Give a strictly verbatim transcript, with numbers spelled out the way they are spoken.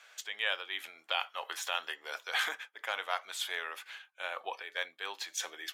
Yeah, that even that notwithstanding, the, the, the kind of atmosphere of uh, what they then built in some of these